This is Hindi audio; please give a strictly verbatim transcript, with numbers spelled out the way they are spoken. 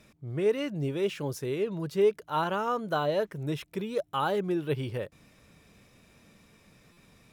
मेरे निवेशों से मुझे एक आरामदायक निष्क्रिय आय मिल रही है।